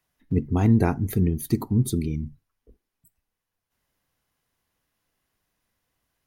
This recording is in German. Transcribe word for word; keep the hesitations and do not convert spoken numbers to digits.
mit meinen Daten vernünftig umzugehen.